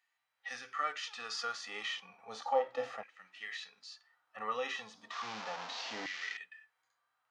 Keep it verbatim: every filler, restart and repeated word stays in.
His approach to association was quite different from Pearson's, and relations between them deteriorated.